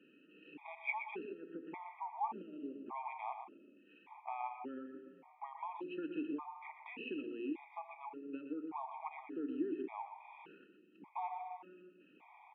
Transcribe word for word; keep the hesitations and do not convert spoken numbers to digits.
And churches are prepared for one another growing up, uh, where, where most churches were traditionally something that, that worked well twenty or thirty years ago. But